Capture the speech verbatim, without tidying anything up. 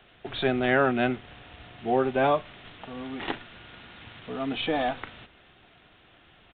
in there and then board it out where we put it on the shaft.